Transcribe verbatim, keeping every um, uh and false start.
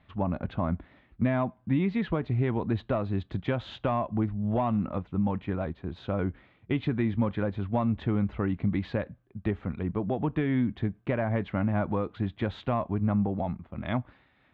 one at a time. Now, the easiest way to hear what this does is to just start with one of the modulators. So each of these modulators, one, two, and three, can be set differently. But what we'll do to get our heads around how it works is just start with number one for now.